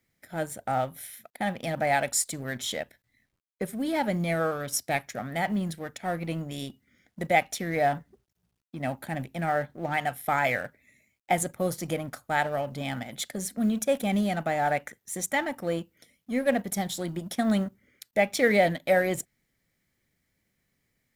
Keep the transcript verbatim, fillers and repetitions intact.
'Cause of kind of antibiotic stewardship. If we have a narrower spectrum, that means we're targeting the the bacteria, you know, kind of in our line of fire, as opposed to getting collateral damage. 'Cause when you take any antibiotic systemically, you're gonna potentially be killing bacteria in areas